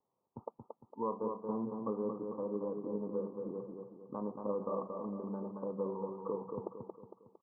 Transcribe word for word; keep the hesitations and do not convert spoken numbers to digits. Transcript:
Robertson was educated at the University of Manitoba in the Manitoba Law School.